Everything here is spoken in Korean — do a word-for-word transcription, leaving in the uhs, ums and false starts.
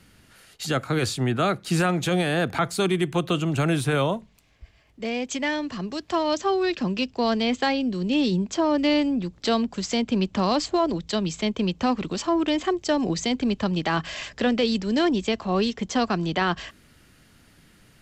시작하겠습니다. 기상청에 박서리 리포터 좀 전해주세요. 네, 지난 밤부터 서울 경기권에 쌓인 눈이 인천은 육 점 구 센티미터, 수원 오 점 이 센티미터, 그리고 서울은 삼 점 오 센티미터입니다. 그런데 이 눈은 이제 거의 그쳐갑니다.